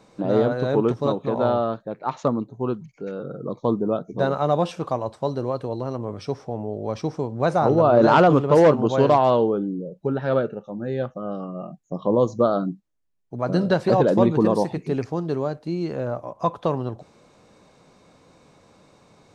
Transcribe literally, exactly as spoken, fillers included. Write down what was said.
إحنا ايام انا ايام طفولتنا طفولتنا اه. وكده كانت احسن من طفولة آه، الاطفال دلوقتي ده طبعا. انا انا بشفق على الاطفال دلوقتي والله لما بشوفهم، واشوف بزعل هو لما بلاقي العالم الطفل ماسك اتطور الموبايل. بسرعة وكل حاجة بقت رقمية ف... فخلاص بقى. وبعدين ده في الحاجات القديمة اطفال دي كلها بتمسك راحت يعني. التليفون دلوقتي آه، اكتر من